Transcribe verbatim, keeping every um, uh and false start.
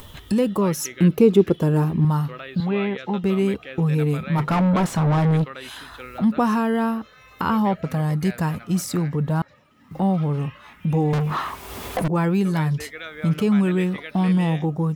Lagos nke jupụtara ma nwee obere ohere maka mgbasawanye, mpaghara a họpụtara dịka isi obodo ọhụrụ bụ Gwariland, nke nwere ọnụọgụgụ